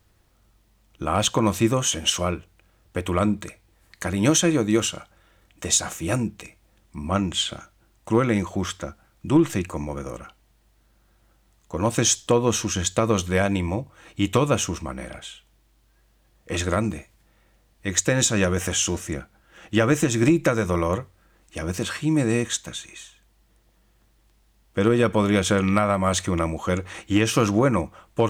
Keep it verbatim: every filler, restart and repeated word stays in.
La has conocido sensual, petulante, cariñosa y odiosa, desafiante, mansa, cruel e injusta, dulce y conmovedora. Conoces todos sus estados de ánimo y todas sus maneras. Es grande, extensa y a veces sucia, y a veces grita de dolor y a veces gime de éxtasis. Pero ella podría ser nada más que una mujer, y eso es bueno, porque